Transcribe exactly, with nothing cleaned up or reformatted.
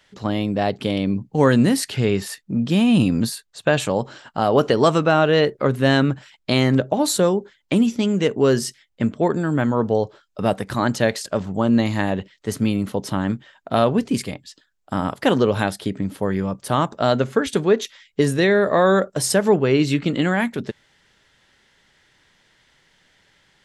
playing that game, or in this case, games special, uh, what they love about it or them, and also anything that was important or memorable about the context of when they had this meaningful time uh, with these games. Uh, I've got a little housekeeping for you up top. Uh, the first of which is there are uh, several ways you can interact with the